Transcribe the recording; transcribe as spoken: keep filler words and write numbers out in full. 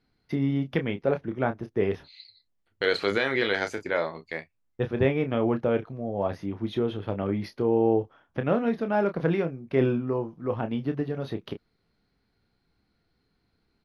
Sí, que me he visto las películas antes de eso. Pero después de Endgame lo dejaste tirado, ok. Después de Endgame no he vuelto a ver como así juicioso, o sea, no he visto, pero no, no he visto nada de lo que ha salido, que el- lo- los anillos de yo no sé qué.